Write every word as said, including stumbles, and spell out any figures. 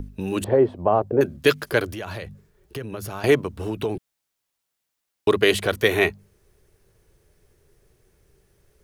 मुझे इस बात ने दिक्क कर दिया है कि मज़ाहिब भूतों को पेश करते हैं।